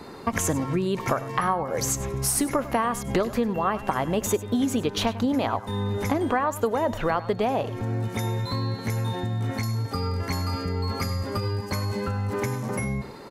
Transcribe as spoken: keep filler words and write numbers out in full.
and read for hours. Super fast built-in Wi-Fi makes it easy to check email and browse the web throughout the day.